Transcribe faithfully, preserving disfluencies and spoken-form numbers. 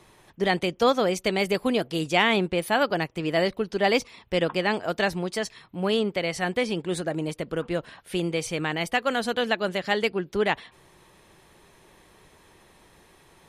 Durante todo este mes de junio, que ya ha empezado con actividades culturales, pero quedan otras muchas muy interesantes, incluso también este propio fin de semana. Está con nosotros la concejal de Cultura.